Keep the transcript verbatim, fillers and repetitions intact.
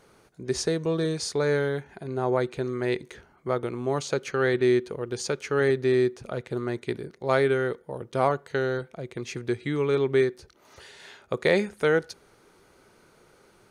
disable this layer, and now I can make wagon more saturated or desaturated. I can make it lighter or darker. I can shift the hue a little bit. Okay, third,